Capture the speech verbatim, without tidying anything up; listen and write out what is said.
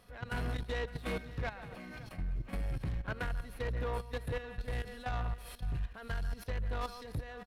And as the dead should cry, and as you set up yourself, dreadlock, and as you set up yourself,